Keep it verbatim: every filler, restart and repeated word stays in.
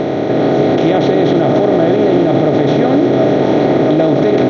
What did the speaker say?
y hace eso una forma de vida y una profesión, la UTEC